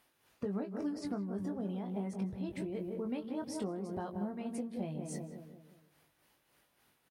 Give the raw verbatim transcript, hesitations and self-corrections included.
The recluse from Lithuania and his compatriot were making up stories about mermaids and fays.